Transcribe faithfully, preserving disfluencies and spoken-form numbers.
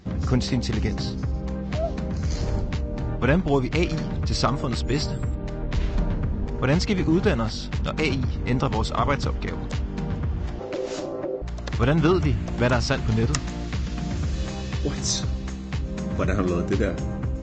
kunstig intelligens. Hvordan bruger vi A I til samfundets bedste? Hvordan skal vi uddanne os, når A I ændrer vores arbejdsopgaver? Hvordan ved vi, hvad der er sandt på nettet? What? Hvordan har du lavet det der?